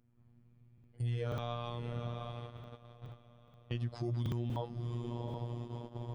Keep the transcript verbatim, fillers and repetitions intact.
Et, euh, et du coup, au bout d'un moment,